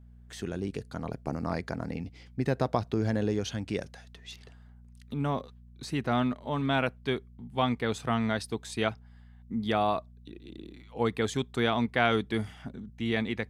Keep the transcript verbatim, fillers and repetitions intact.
syksyllä liikekannallepanon aikana, niin mitä tapahtui hänelle, jos hän kieltäytyi siitä? No siitä on, on määrätty vankeusrangaistuksia ja oikeusjuttuja on käyty. Tiedän itse